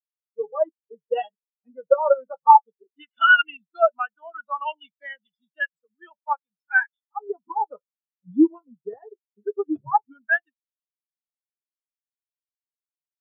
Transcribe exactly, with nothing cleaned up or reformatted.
Your wife is dead, and your daughter is a prostitute. The economy is good. My daughter's on OnlyFans, and she's getting some real fucking tracks. I'm your brother. You want me dead? Is this what you want? You invented